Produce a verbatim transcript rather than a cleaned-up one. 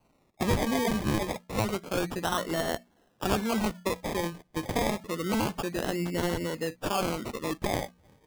every engineer has a coded outlet, and everyone has bits of the tech or the method and uh, the tolerance that they get.